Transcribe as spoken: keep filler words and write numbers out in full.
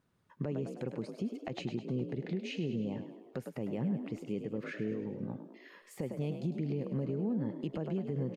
боясь пропустить очередные приключения, постоянно преследовавшие Луну. Со дня гибели Мариона и победы над